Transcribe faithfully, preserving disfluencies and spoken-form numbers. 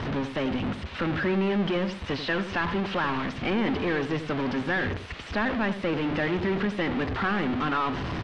savings. From premium gifts to show-stopping flowers and irresistible desserts, start by saving thirty-three percent with Prime on all